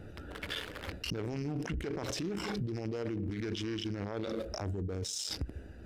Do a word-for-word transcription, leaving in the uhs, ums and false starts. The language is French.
N'avons-nous plus qu'à partir ? demanda le brigadier général à voix basse.